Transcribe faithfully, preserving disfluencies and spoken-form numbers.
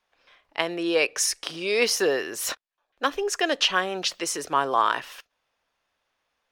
And the excuses. Nothing's going to change. This is my life.